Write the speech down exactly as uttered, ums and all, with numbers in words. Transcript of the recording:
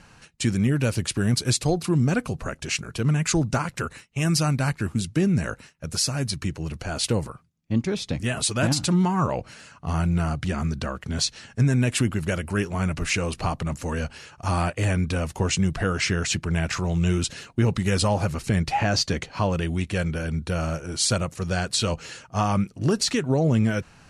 to the near-death experience as told through a medical practitioner, Tim, an actual doctor, hands-on doctor who's been there at the sides of people that have passed over. Interesting. Yeah, so that's yeah. tomorrow on uh, Beyond the Darkness. And then next week, we've got a great lineup of shows popping up for you. Uh, and, uh, of course, new Parashare Supernatural news. We hope you guys all have a fantastic holiday weekend and uh, set up for that. So um, let's get rolling. Uh,